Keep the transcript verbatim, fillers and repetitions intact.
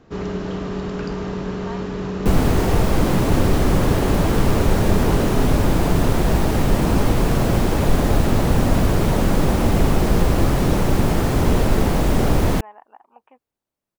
لا لا لا ممكن